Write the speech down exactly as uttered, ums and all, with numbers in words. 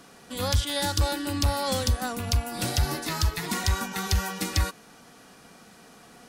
Yoshia konumoya.